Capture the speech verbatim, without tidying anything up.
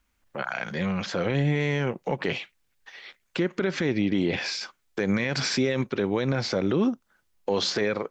Vale, vamos a ver. Ok. ¿Qué preferirías? ¿Tener siempre buena salud o ser